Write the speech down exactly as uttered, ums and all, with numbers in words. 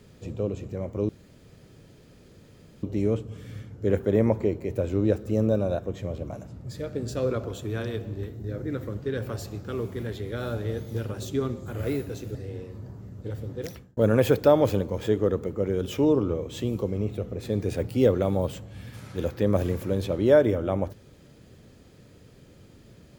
y todos los sistemas productivos, pero esperemos que, que estas lluvias tiendan a las próximas semanas. ¿Se ha pensado la posibilidad de, de, de abrir la frontera, de facilitar lo que es la llegada de, de ración a raíz de esta situación de, de la frontera? Bueno, en eso estamos en el Consejo Agropecuario del Sur, los cinco ministros presentes aquí, hablamos de los temas de la influenza aviar y hablamos